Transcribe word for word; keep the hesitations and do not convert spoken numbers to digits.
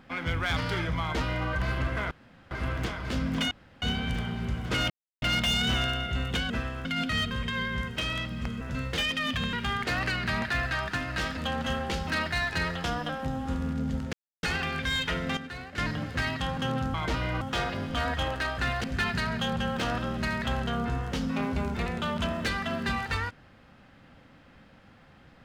Let me rap to you, mama.